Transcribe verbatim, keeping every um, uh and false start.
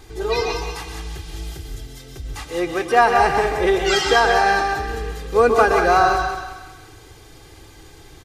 एक बच्चा है, एक बच्चा है, कौन पालेगा?